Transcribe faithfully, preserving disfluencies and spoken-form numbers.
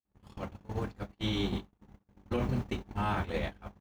ขอโทษครับพี่รถมันติดมากเลยอะครับ